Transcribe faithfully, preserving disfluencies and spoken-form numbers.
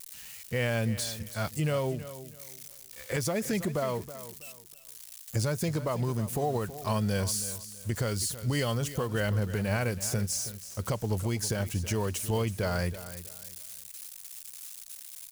And, uh, you know, as I think about, as I think about moving forward on this, because we on this program have been at it since a couple of weeks after George Floyd died,